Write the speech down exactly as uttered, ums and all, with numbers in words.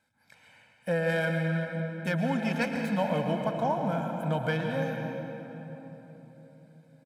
Ähm, der wohl direkt nach Europa komen, naar België.